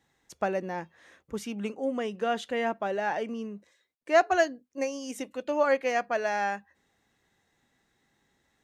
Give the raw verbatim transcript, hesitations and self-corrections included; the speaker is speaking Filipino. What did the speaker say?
pala na posibleng, "Oh my gosh, kaya pala, I mean, kaya pala naiisip ko 'to or kaya pala